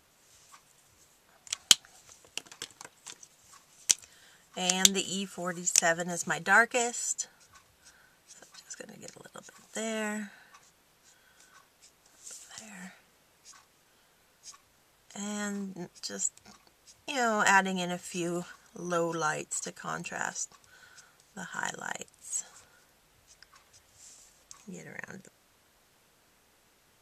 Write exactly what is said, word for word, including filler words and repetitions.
And the E forty-seven is my darkest. So I'm just going to get a little bit there. There. And just, you know, adding in a few low lights to contrast the highlights. Get around the